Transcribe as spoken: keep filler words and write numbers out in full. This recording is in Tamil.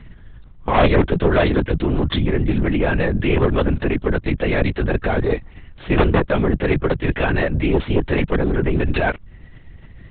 ஆயிரத்தி தொள்ளாயிரத்தி தொன்னூற்றி இரண்டில் வெளியான தேவர் மகன் திரைப்படத்தை தயாரித்ததற்காக சிறந்த தமிழ் திரைப்படத்திற்கான தேசிய திரைப்பட விருதை வென்றார்.